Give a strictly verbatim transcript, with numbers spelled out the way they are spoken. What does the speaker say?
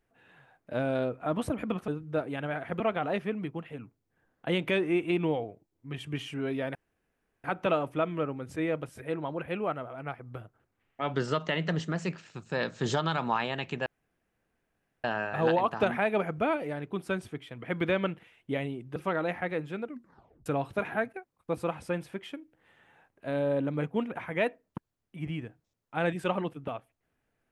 آه انا بص، انا بحب التصيد ده، يعني بحب اتفرج على اي فيلم يكون حلو، ايا كان ايه ايه نوعه. مش مش يعني حتى لو افلام رومانسيه بس حلو، معمول حلو، انا انا احبها. اه بالظبط، يعني انت مش ماسك في في, في جنرا معينه كده. آه لا هو انت اكتر عن. حاجه بحبها يعني يكون ساينس فيكشن، بحب دايما يعني اتفرج على اي حاجه ان جنرال. بس لو اختار حاجه اختار صراحه ساينس فيكشن. آه لما يكون حاجات جديده، انا دي صراحه نقطه ضعفي.